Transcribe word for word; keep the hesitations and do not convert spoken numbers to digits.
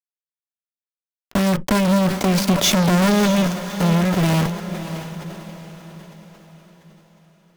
Полторы тысячи долларов в рублях.